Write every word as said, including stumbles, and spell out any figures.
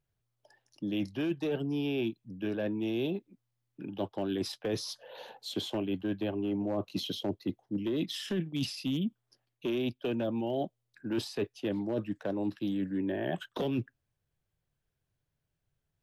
Les deux derniers de l'année, donc en l'espèce, ce sont les deux derniers mois qui se sont écoulés. Celui-ci est étonnamment le septième mois du calendrier lunaire, comme